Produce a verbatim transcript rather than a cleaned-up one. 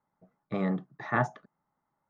and past